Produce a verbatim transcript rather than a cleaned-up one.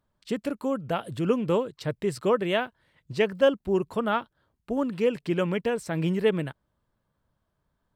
ᱪᱤᱛᱨᱚᱠᱩᱴ ᱫᱟᱜ ᱫᱩᱞᱩᱱ ᱫᱚ ᱪᱷᱚᱛᱛᱤᱥᱜᱚᱲ ᱨᱮᱭᱟᱜ ᱡᱚᱜᱚᱫᱚᱞᱯᱩᱨ ᱠᱷᱚᱱᱟᱜ ᱯᱩᱱ ᱜᱮᱞ ᱠᱤᱞᱳᱢᱤᱴᱟᱨ ᱥᱟᱸᱜᱤᱧ ᱨᱮ ᱢᱮᱱᱟᱜᱼᱟ ᱾